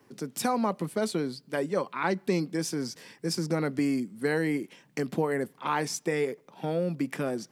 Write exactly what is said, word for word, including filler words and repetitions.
to tell my professors that, yo, I think this is this is going to be very important if I stay home because